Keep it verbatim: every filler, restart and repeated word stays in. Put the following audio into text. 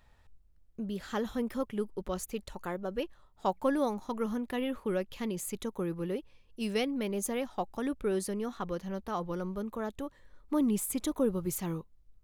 বিশাল সংখ্যক লোক উপস্থিত থকাৰ বাবে সকলো অংশগ্ৰহণকাৰীৰ সুৰক্ষা নিশ্চিত কৰিবলৈ ইভেণ্ট মেনেজাৰে সকলো প্ৰয়োজনীয় সাৱধানতা অৱলম্বন কৰাটো মই নিশ্চিত কৰিব বিচাৰোঁ।